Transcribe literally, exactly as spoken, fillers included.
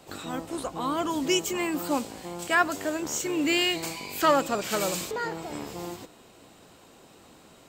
Karpuz ağır olduğu için en son. Gel bakalım şimdi salatalık alalım.